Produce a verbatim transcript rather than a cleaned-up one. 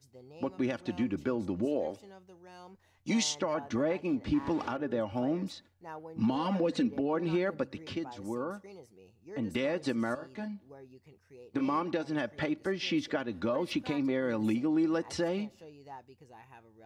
what we have to do to build the wall. You start dragging people out of their homes. Mom wasn't born here, but the kids were. And Dad's American. The mom doesn't have papers. She's got to go. She came here illegally, let's say.